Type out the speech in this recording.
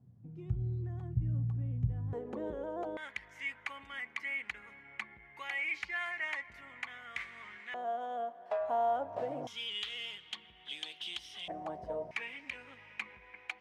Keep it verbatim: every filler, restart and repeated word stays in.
Si kwa matendo, kwa ishara tunaona. Hape liwe kisi mwacha upendo.